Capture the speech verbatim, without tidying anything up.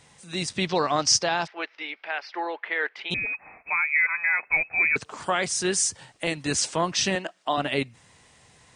these people are on staff with the pastoral care team with crisis and dysfunction on a